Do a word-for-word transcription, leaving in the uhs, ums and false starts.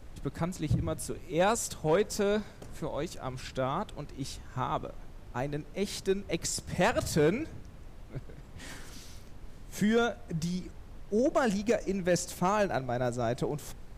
Ich bekanntlich immer zuerst heute für euch am Start und ich habe einen echten Experten für die Oberliga in Westfalen an meiner Seite und